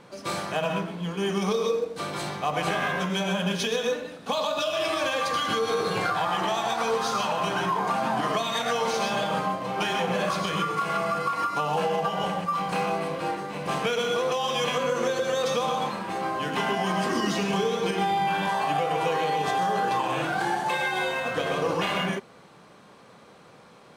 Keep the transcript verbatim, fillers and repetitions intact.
And I live in your neighborhood. I'll be driving ninety-seven, cause I know you're extra good. I'll be rockin' old Santa, baby. You're rockin' old Santa, baby, that's me. Oh, better put on your little red dress, dog. You're going cruising with me. You better take out those skirts, man. I've got a ring.